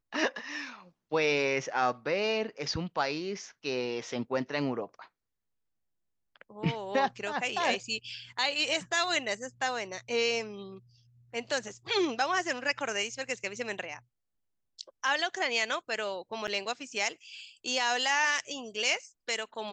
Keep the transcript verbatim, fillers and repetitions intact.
Pues a ver, es un país que se encuentra en Europa. Oh, oh, creo que ahí, ahí sí. Ahí está buena, esa está buena. Em, entonces, vamos a hacer un recordadís porque es que a mí se me enreda. Habla ucraniano, pero como lengua oficial, y habla inglés, pero como